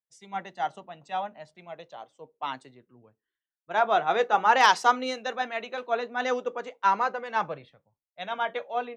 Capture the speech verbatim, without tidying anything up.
SC માટે ચારસો પંચાવન, એસટી માટે ચારસો પાંચ જેટલું હોય. બરાબર. હવે તમારે આસામની અંદર ભાઈ મેડિકલ કોલેજમાં લેવું તો પછી આમાં તમે ના ભરી શકો. એના માટે ઓલ